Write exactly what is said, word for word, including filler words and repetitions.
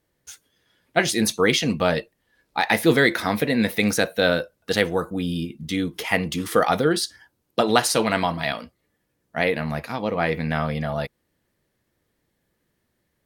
not just inspiration, but I, I feel very confident in the things that the, the type of work we do can do for others, but less so when I'm on my own. Right. And I'm like, oh, what do I even know? You know, like,